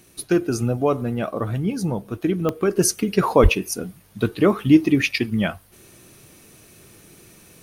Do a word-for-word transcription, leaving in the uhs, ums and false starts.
Щоб допустити зневоднення організму, потрібно пити скільки хочеться – до трьох літрів щодня.